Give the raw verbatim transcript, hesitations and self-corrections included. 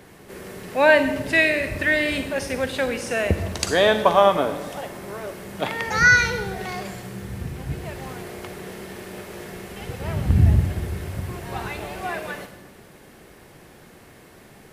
One, two, three. Let's see, what shall we say? Grand Bahamas. What a group.